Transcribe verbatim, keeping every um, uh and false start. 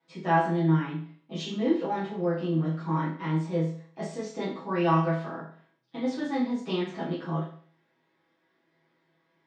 two thousand nine, and she moved on to working with Kahn as his assistant choreographer. And this was in his dance company called